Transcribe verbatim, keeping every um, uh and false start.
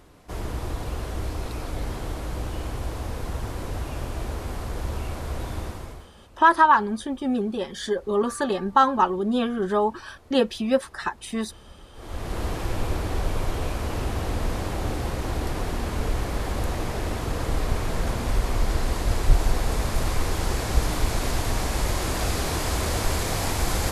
普拉塔瓦农村居民点是俄罗斯联邦瓦罗涅日州列皮约夫卡区。